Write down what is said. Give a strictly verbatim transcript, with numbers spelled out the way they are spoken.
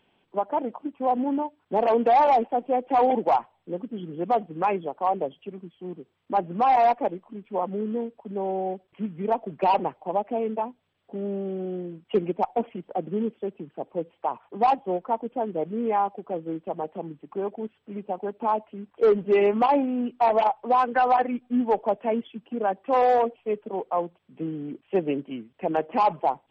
Vakarikutiwa muno nharaunda yavo haisati yataurwa nekuti zvinhu zvemadzimai zvakawanda zvichiri kusuru. Madzimai aya akarikutiwa muno kunodzidzira kuGhana kwavakaenda kuchengeta office administrative support staff. Vadzoka kuTanzania kukazoita matambudziko ekusplita kwepati, ende mai ava vanga vari ivo kwataisvikira tose throughout the seventies kana tabva